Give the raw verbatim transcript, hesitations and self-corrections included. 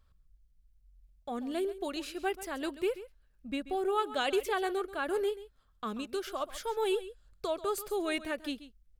Online পরিষেবার চালকদের বেপরোয়া গাড়ি চালানোর কারণে আমি তো সবসময়ই তটস্থ হয়ে থাকি।